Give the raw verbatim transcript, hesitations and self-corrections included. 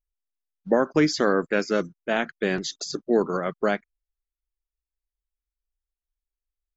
Barclay served as a backbench supporter of Brexit.